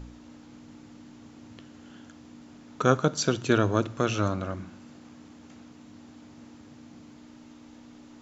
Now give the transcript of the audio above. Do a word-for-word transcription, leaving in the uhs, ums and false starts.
Как отсортировать по жанрам?